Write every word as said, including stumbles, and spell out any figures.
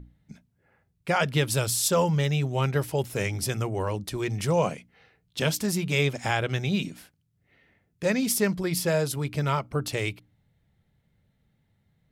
God gives us so many wonderful things in the world to enjoy, just as he gave Adam and Eve. Then he simply says we cannot partake